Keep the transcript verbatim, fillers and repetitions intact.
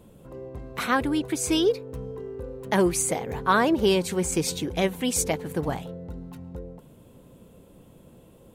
How do we proceed? Oh, Sarah, I'm here to assist you every step of the way.